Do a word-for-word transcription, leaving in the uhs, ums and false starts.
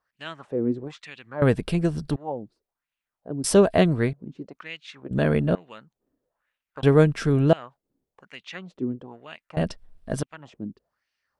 Now the fairies wished her to marry the king of the dwarves, and was so angry when she declared she would marry no one but her own true love that they changed her into a white cat as a punishment.